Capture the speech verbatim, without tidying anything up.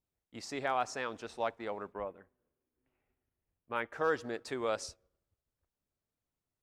You see how I sound just like the older brother. My encouragement to us